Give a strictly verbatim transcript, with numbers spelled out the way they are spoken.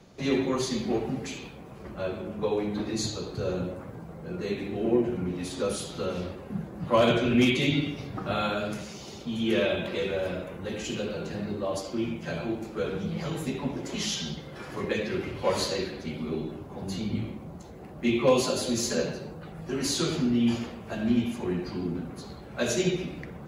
Of course, important. I won't go into this, but uh, David Ward, whom we discussed uh, prior to the meeting, uh, he uh, gave a lecture that I attended last week. I hope uh, the healthy competition for better car safety will continue, because, as we said, there is certainly a need for improvement. I think